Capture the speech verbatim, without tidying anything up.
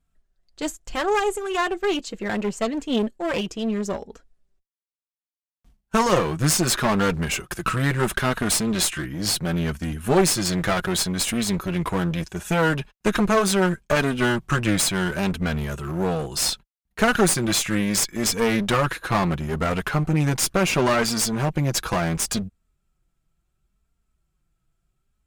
Just tantalizingly out of reach if you're under seventeen or eighteen years old. Hello, this is Conrad Mishuk, the creator of Kakos Industries, many of the voices in Kakos Industries, including Korndeith the third, the composer, editor, producer, and many other roles. Kakos Industries is a dark comedy about a company that specializes in helping its clients to